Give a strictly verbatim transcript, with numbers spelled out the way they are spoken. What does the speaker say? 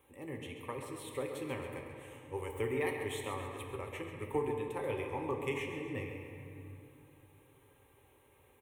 An energy crisis strikes America. Over thirty actors star in this production, recorded entirely on location in Maine.